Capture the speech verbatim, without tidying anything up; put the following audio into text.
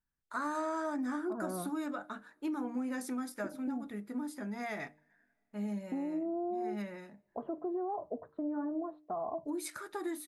ああ、なんかああ、そういえば、あ、今思い出しました。そんなこうん。と言ってましたね。えうえ、えーん。え、お食事はお口に合いました？美味しかったです。